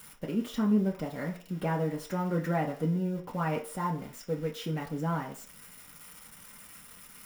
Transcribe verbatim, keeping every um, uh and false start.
But each time he looked at her, he gathered a stronger dread of the new, quiet sadness with which she met his eyes.